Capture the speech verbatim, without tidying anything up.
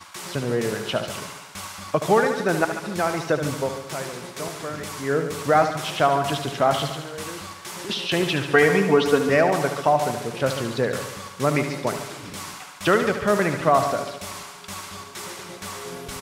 incinerator in Chester. According to the nineteen ninety-seven book titled Don't Burn It Here, Grassroots Challenges to Trash Incinerators, this change in framing was the nail in the coffin for Chester's Air. Let me explain. During the permitting process,